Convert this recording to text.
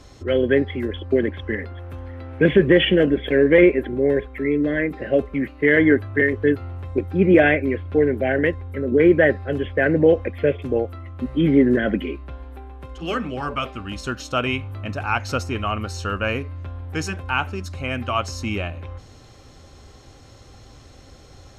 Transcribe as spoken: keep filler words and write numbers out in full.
relevant to your sport experience. This edition of the survey is more streamlined to help you share your experiences with E D I in your sport environment in a way that is understandable, accessible, and easy to navigate. To learn more about the research study and to access the anonymous survey, visit athletes can dot c a.